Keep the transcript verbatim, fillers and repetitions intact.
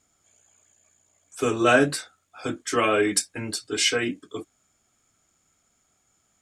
The lead had dried into the shape of